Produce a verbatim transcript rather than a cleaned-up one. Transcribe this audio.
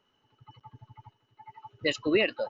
Descubierto.